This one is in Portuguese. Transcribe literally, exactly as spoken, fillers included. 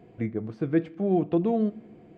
briga. Você vê, tipo, todo um